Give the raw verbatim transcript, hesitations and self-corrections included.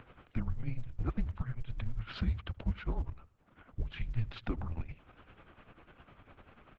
There remained nothing for him to do save to push on, which he did stubbornly.